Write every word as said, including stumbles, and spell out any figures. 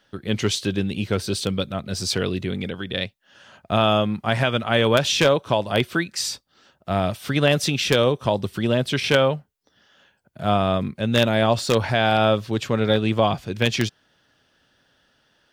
You're interested in the ecosystem, but not necessarily doing it every day. Um, I have an iOS show called iFreaks, a freelancing show called The Freelancer Show. Um, and then I also have, which one did I leave off? Adventures